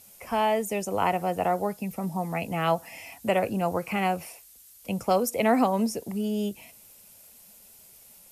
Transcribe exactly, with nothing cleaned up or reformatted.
'cause there's a lot of us that are working from home right now that are, you know, we're kind of enclosed in our homes. We